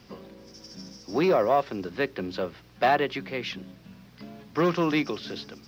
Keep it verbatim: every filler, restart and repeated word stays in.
We are often the victims of bad education, brutal legal system,